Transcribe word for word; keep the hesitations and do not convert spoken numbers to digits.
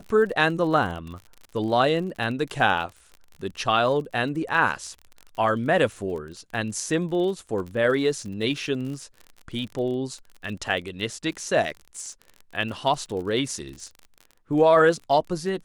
leopard and the lamb, the lion and the calf, the child and the asp are metaphors and symbols for various nations, peoples, antagonistic sects, and hostile races, who are as opposite